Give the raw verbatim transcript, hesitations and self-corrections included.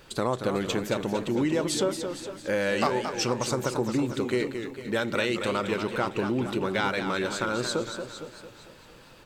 Stanotte hanno licenziato Monty Williams, eh, io sono abbastanza convinto che DeAndre Ayton abbia giocato l'ultima gara in maglia Suns.